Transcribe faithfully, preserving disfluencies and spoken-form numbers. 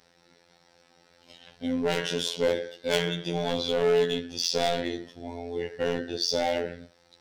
In retrospect, everything was already decided when we heard the siren.